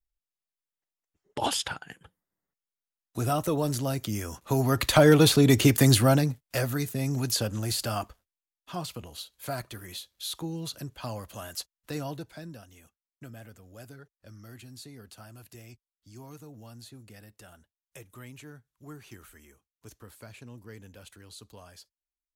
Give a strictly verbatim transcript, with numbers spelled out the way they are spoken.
Boss time. Without the ones like you, who work tirelessly to keep things running, everything would suddenly stop. Hospitals, factories, schools, and power plants, they all depend on you. No matter the weather, emergency, or time of day, you're the ones who get it done. At Grainger, we're here for you with professional-grade industrial supplies.